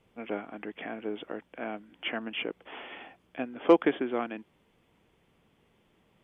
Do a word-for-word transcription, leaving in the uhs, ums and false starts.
Canada under Canada's art, um, chairmanship. And the focus is on